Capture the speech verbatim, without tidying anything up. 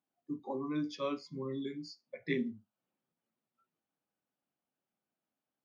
to Colonel Charles Morelin's Attali.